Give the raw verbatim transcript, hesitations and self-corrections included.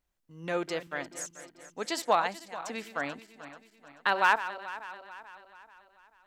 No difference. Which is why, to be frank, I laugh